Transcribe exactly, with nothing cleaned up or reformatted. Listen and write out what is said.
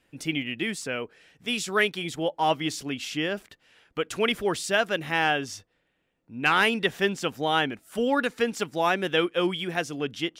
continue to do so, these rankings will obviously shift. But twenty-four seven has nine defensive linemen, four defensive linemen, though O U has a legit